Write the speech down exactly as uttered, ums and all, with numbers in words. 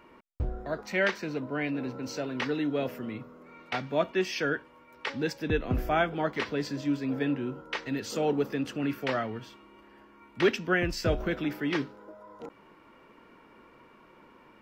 Arc'teryx is a brand that has been selling really well for me. I bought this shirt, listed it on five marketplaces using Vendoo, and it sold within twenty-four hours. Which brands sell quickly for you?